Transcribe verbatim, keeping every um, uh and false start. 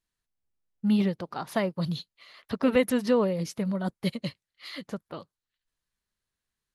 見るとか、最後に特別上映してもらってちょっと